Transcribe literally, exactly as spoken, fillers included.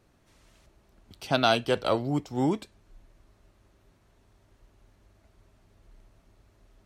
Can I get a woot woot?